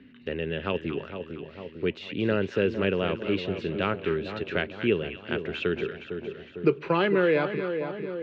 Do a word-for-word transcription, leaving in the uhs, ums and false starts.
than in a healthy one, which Enon says might allow patients and doctors to track healing after surgery. The primary application